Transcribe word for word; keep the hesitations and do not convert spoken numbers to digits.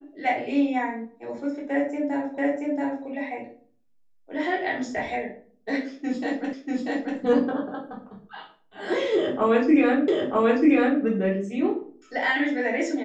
لا ليه يعني؟ هي المفروض في الثلاث ايام تعرف، ثلاث ايام تعرف كل حاجه. كل حاجه انا مش ساحره. هو انت كمان هو انت كمان بتدرسيهم؟ لا انا مش بدرسهم.